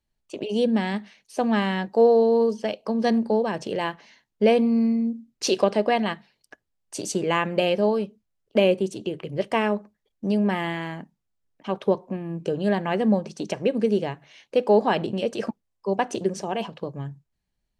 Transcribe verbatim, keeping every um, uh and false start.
Chị bị ghim mà. Xong là cô dạy công dân cô bảo chị là lên, chị có thói quen là chị chỉ làm đề thôi. Đề thì chị điểm điểm rất cao, nhưng mà học thuộc ừ, kiểu như là nói ra mồm thì chị chẳng biết một cái gì cả. Thế cô hỏi định nghĩa chị không, cô bắt chị đứng xó để học thuộc mà.